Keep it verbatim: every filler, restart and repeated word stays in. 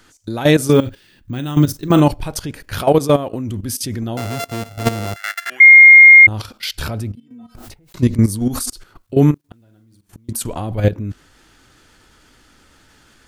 leise. Mein Name ist immer noch Patrick Krauser und du bist hier genau nach Strategien, nach Techniken suchst, um an deiner Misophonie zu arbeiten.